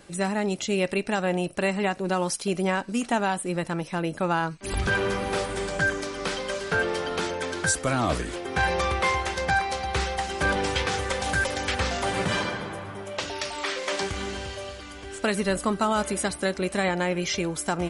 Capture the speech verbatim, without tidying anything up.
V zahraničí je pripravený prehľad udalostí dňa. Víta vás Iveta Michalíková. Správy. V prezidentskom paláci sa stretli traja najvyšší ústavní